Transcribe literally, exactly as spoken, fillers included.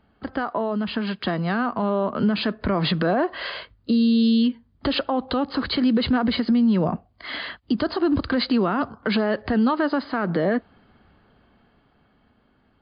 o nasze życzenia, o nasze prośby i też o to, co chcielibyśmy, aby się zmieniło. I to, co bym podkreśliła, że te nowe zasady